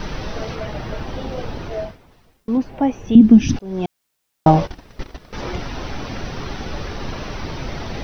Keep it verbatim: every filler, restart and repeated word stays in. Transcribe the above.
Ну, спасибо, что не отдал.